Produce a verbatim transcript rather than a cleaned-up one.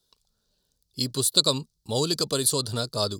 ఈ పుస్తకం మౌలిక పరిశోధన కాదు.